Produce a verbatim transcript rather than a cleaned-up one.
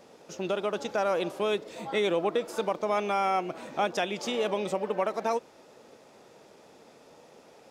सुंदरगढ़ अच्छी तार इनफ्लो ये रोबोटिक्स बर्तमान चली सबुठ बड़ कथा